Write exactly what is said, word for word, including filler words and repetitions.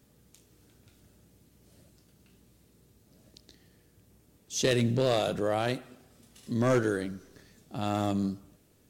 Shedding blood, right? Murdering. Um,